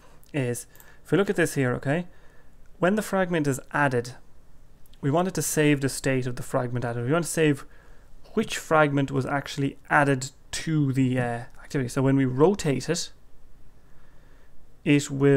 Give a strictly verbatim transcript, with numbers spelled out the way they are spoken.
is, if we look at this here, okay, when the fragment is added, we wanted to save the state of the fragment added. We want to save which fragment was actually added to the uh, activity. So when we rotate it, it will